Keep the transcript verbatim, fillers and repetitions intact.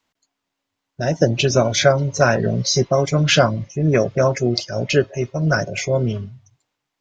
奶粉制造商在容器包装上均有标注调制配方奶的说明。